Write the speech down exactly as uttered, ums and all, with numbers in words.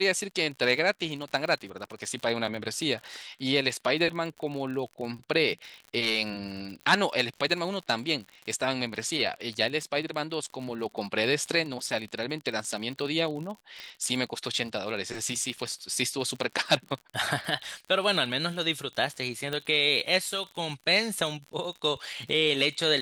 decir que entre gratis y no tan gratis, ¿verdad? Porque sí pagué una membresía. Y el Spider-Man, como lo compré en... Ah, no, el Spider-Man uno también estaba en membresía. Y ya el Spider-Man dos, como lo compré de estreno, o sea, literalmente lanzamiento día uno, sí me costó ochenta dólares. Ese sí, sí, fue, sí estuvo súper caro. Pero bueno, al menos lo disfrutaste y siento que eso compensa un poco eh, el hecho del